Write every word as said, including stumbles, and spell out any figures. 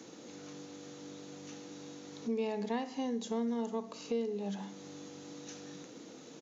биография джона рокфеллера